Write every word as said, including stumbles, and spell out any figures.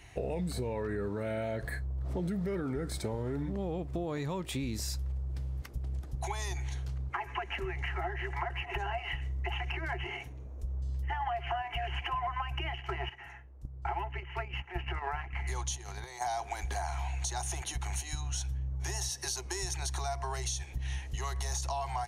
Oh, I'm sorry, Iraq. I'll do better next time. Oh boy, oh jeez. Quinn! I put you in charge of merchandise and security. Now I find you stolen my guest list. I won't be fleeced, Mister Iraq. Yo, chill, that ain't how it went down. See, I think you're confused. This is a business collaboration. Your guests are my